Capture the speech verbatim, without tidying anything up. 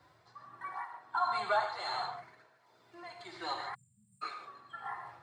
I'll be right down. Make yourself